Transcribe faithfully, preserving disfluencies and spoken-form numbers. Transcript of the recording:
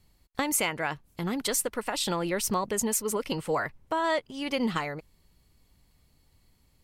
I'm Sandra, and I'm just the professional your small business was looking for. But you didn't hire me